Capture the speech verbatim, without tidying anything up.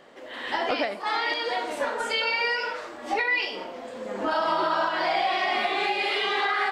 Okay. Okay. One, two, three.